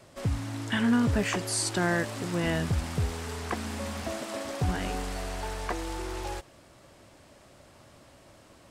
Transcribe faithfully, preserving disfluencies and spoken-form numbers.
I don't know if I should start with like